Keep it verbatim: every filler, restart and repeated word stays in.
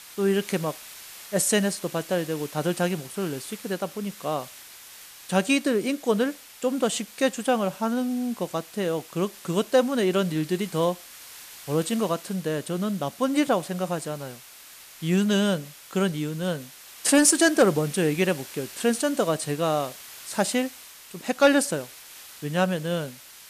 또 이렇게 막 에스엔에스도 발달이 되고 다들 자기 목소리를 낼 수 있게 되다 보니까 자기들 인권을 좀 더 쉽게 주장을 하는 것 같아요. 그, 그것 때문에 이런 일들이 더 벌어진 것 같은데 저는 나쁜 일이라고 생각하지 않아요. 이유는, 그런 이유는 트랜스젠더를 먼저 얘기를 해볼게요. 트랜스젠더가 제가 사실 좀 헷갈렸어요. 왜냐하면은